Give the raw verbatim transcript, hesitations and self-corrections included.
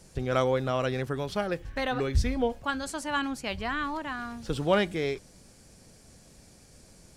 señora gobernadora Jennifer González. Pero lo hicimos. ¿Cuándo eso se va a anunciar? ¿Ya ahora? Se supone que